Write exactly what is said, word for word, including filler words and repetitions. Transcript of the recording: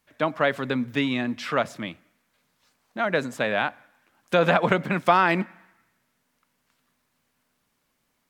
Don't pray for them, the end, trust me. No, it doesn't say that, though that would have been fine.